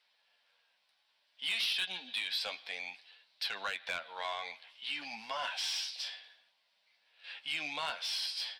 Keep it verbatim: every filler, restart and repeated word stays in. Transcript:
You shouldn't do something to right that wrong. You must. You must.